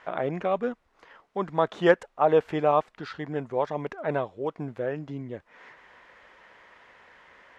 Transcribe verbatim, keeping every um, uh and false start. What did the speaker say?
Eingabe und markiert alle fehlerhaft geschriebenen Wörter mit einer roten Wellenlinie.